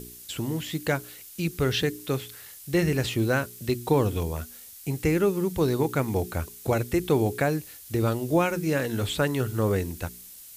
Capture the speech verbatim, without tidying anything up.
su música y proyectos desde la ciudad de Córdoba. Integró el grupo de Boca en Boca, cuarteto vocal de vanguardia en los años noventa.